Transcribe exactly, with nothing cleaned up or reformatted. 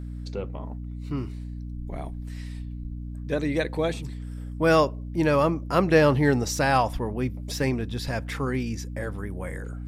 step on. Hmm. Wow. Dudley, you got a question? Well, you know, I'm I'm down here in the South where we seem to just have trees everywhere.